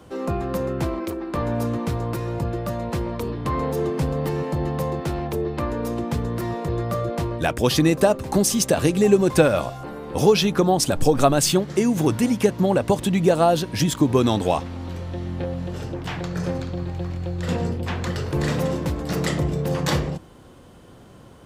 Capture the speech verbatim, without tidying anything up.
La prochaine étape consiste à régler le moteur. Roger commence la programmation et ouvre délicatement la porte du garage jusqu'au bon endroit.